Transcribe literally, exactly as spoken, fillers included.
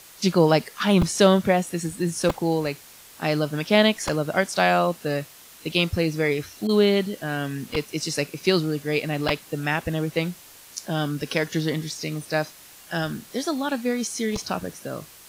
to go like, I am so impressed. This is this is so cool. Like, I love the mechanics. I love the art style. The the gameplay is very fluid. Um, it, it's just like it feels really great, and I like the map and everything. Um, the characters are interesting and stuff. Um, there's a lot of very serious topics though.